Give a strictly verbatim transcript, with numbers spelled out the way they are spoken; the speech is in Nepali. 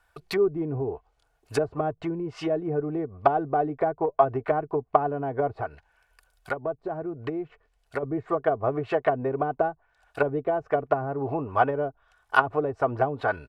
त्यो दिन हो जसमा ट्युनिसियालीहरूले बालबालिकाको अधिकारको पालना गर्छन् र बच्चाहरू देश र विश्वका भविष्यका निर्माता र विकासकर्ताहरू हुन् भनेर आफूलाई सम्झाउँछन्।